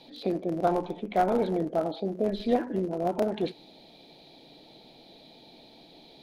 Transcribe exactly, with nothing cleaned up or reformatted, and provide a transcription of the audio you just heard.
s'entendrà notificada l'esmentada sentència en la data d'aquesta